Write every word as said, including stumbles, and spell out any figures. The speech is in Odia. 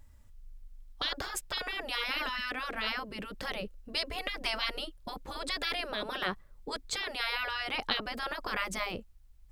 ଅଧସ୍ତନ ନ୍ୟାୟାଳୟର ରାୟ ବିରୁଦ୍ଧରେ ବିଭିନ୍ନ ଦେୱାନୀ ଓ ଫୌଜଦାରୀ ମାମଲା ଉଚ୍ଚ ନ୍ୟାୟାଳୟରେ ଆବେଦନ କରାଯାଏ ।